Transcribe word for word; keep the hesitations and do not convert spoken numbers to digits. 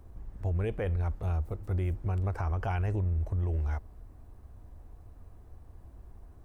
ผมไม่ได้เป็นครับพอดีมันมาถามอาการให้คุณคุณลุงครับ